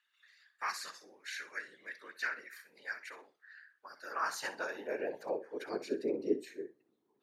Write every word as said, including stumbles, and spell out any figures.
巴斯湖是位于美国加利福尼亚州马德拉县的一个人口普查指定地区。